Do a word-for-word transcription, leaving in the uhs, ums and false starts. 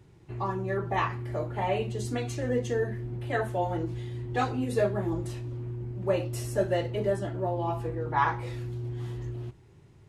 on your back, okay? Just make sure that you're careful and don't use a round weight so that it doesn't roll off of your back.